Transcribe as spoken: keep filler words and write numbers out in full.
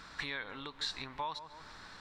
Pierre looks impulsive.